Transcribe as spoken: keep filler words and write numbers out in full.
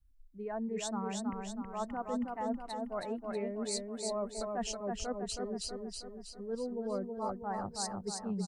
The undersigned, brought up and kept for eight years for professional purposes, the little lord bought by us of the king.